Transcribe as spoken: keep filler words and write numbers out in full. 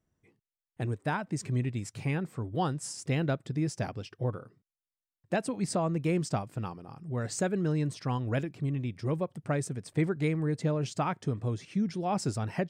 And with that, these communities can, for once, stand up to the established order. That's what we saw in the GameStop phenomenon, where a seven million strong Reddit community drove up the price of its favorite game retailer's stock to impose huge losses on hedge